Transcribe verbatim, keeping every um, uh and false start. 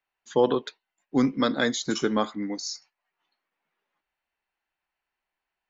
fordert und man Einschnitte machen muss.